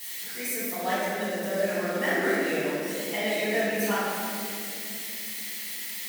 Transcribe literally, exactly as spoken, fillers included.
increases the likelihood that they're going to remember you and that you're going to be talking